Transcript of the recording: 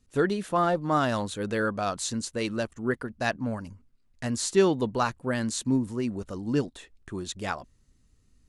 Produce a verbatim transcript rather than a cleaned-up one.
thirty-five miles or thereabouts since they left Rickert that morning, and still the black ran smoothly with a lilt to his gallop.